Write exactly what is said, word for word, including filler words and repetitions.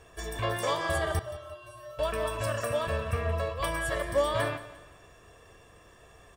Wong Cirebon, wong Cirebon, wong Cirebon.